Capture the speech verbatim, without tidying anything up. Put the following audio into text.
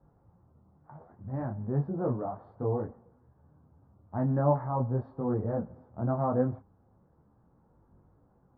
I was like, man, this is a rough story. I know how this story ends. I know how it ends.